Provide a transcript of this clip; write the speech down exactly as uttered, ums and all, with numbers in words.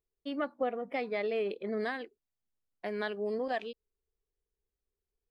Y me acuerdo que a ella le, en una, en algún lugar